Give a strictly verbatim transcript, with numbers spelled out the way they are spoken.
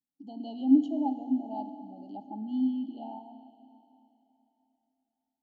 donde había mucho valor moral, como de la familia,